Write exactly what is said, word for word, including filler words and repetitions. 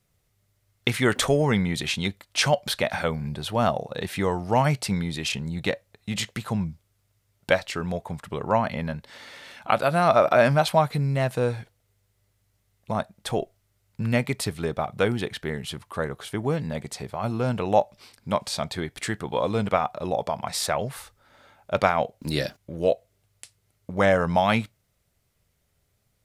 If you're a touring musician, your chops get honed as well. If you're a writing musician, you get you just become better and more comfortable at writing. And I, I don't know, and that's why I can never like talk negatively about those experiences of Cradle, because they weren't negative. I learned a lot, not to sound too triple, but I learned about a lot about myself, about yeah what, where am I